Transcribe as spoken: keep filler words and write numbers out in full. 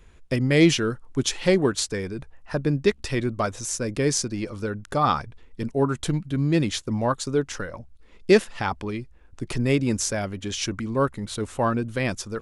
a measure which Hayward stated had been dictated by the sagacity of their guide in order to diminish the marks of their trail, if, haply, the Canadian savages should be lurking so far in advance of their